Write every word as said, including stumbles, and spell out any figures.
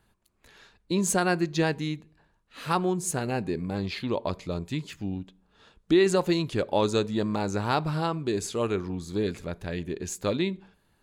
این سند جدید همون سند منشور آتلانتیک بود، به اضافه این که آزادی مذهب هم به اصرار روزولت و تایید استالین